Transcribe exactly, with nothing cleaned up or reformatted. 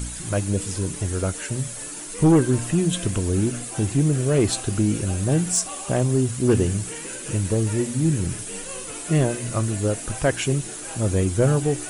magnificent introduction, who would refuse to believe the human race to be an immense family living in blended union, and under the protection of a venerable